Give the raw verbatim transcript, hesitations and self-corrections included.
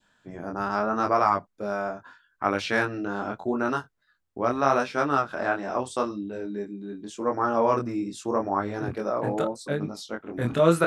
أنا هل أنا بالعب علشان أكون أنا، والّا علشان أخ يعني أوصل ل ل لصورة معيّنة أو أرضي صورة معيّنة إمم. كده أو أنت أوصّل أن للناس شكل أنت معيّن؟ قصدك